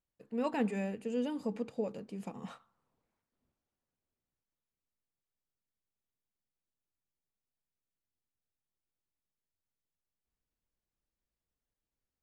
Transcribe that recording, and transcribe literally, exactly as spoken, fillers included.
没有感觉就是任何不妥的地方啊。